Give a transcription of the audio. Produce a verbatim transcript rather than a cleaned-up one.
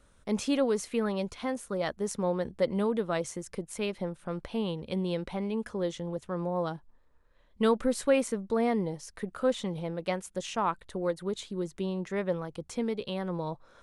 Antito was feeling intensely at this moment that no devices could save him from pain in the impending collision with Romola. No persuasive blandness could cushion him against the shock towards which he was being driven like a timid animal